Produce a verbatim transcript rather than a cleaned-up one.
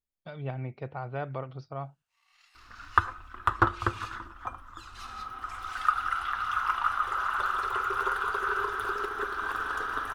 يعني كانت عذاب بر بصراحة.